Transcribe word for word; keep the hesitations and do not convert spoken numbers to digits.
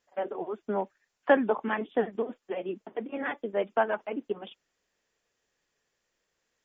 سره اوس نو تل دښمن شل دوست لري. په دې نه چې زجبه غفاري کې مش